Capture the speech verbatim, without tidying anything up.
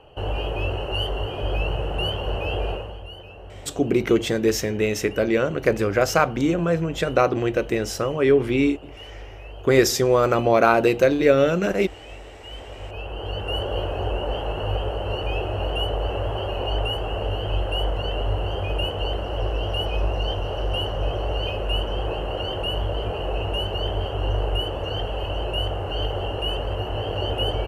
Descobri que eu tinha descendência italiana, quer dizer, eu já sabia, mas não tinha dado muita atenção. Aí eu vi, conheci uma namorada italiana e